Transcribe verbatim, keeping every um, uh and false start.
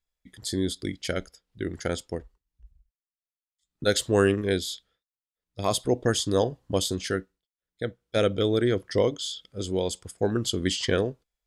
be continuously checked during transport. Next warning is the hospital personnel must ensure compatibility of drugs as well as performance of each channel